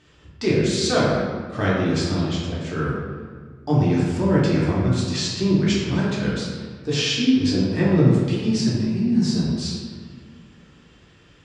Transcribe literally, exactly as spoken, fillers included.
"Dear sir," cried the astonished lecturer, "on the authority of our most distinguished writers, the sheep is an emblem of peace and innocence."